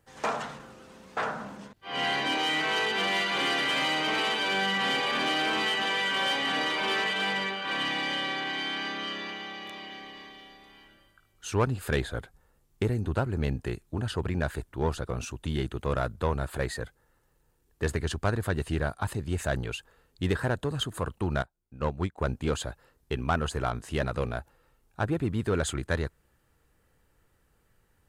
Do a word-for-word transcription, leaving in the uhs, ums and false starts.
Swanee Fraser era indudablemente una sobrina afectuosa con su tía y tutora Donna Fraser. Desde que su padre falleciera hace diez años y dejara toda su fortuna, no muy cuantiosa, en manos de la anciana Donna, había vivido en la solitaria